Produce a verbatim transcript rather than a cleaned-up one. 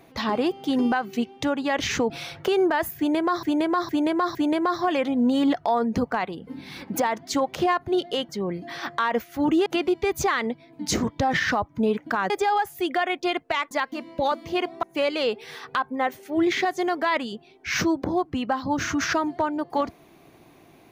ধারে কিংবা ভিক্টোরিয়ার শোক কিংবা সিনেমা সিনেমা সিনেমা সিনেমা হলের নীল অন্ধকারে, যার চোখে আপনি একজল আর ফুরিয়ে দিতে চান ঝুটা স্বপ্নের কাছে যাওয়া সিগারেটের প্যাক, যাকে পথের ফেলে আপনার ফুল সাজানো গাড়ি শুভ বিবাহ সুসম্পন্ন করতে